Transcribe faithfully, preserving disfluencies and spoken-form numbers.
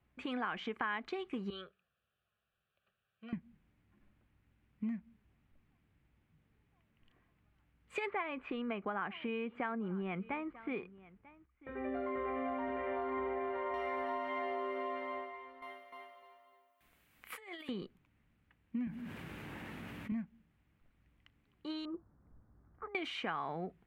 听老师发这个音。嗯嗯。现在请美国老师教你念单字。字例。嗯嗯。一，字首。